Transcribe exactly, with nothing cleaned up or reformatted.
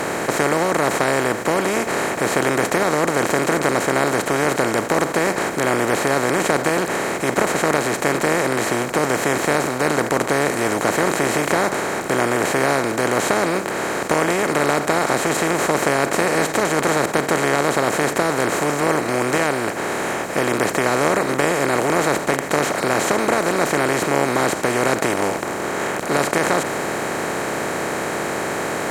El sociólogo Rafael Poli es el investigador del Centro Internacional de Estudios del Deporte de la Universidad de Neuchâtel y profesor asistente en el Instituto de Ciencias del Deporte y Educación Física de la Universidad de Lausanne. Poli relata a Swisinfo C H estos y otros aspectos ligados a la fiesta del fútbol mundial. El investigador ve en algunos aspectos la sombra del nacionalismo más peyorativo. Las quejas